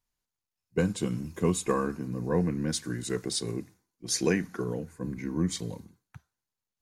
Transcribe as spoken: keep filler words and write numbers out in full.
Benton co-starred in the Roman Mysteries episode "The Slave Girl from Jerusalem".